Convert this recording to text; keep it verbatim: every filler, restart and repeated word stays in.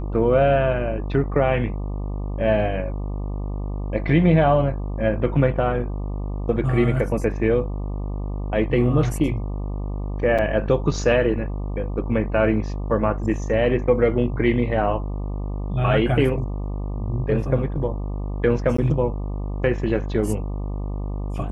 tô é True Crime. É, é crime real, né? É documentário sobre crime que Ah, aconteceu. Aí tem umas que, nossa. que é, é docu-série, né? Que é documentário em formato de série sobre algum crime real. Ah, Aí cara, tem, um- nunca tem ouvi uns que é falar. muito bom. Tem uns que é muito Sim. bom. Não sei se você já assistiu algum.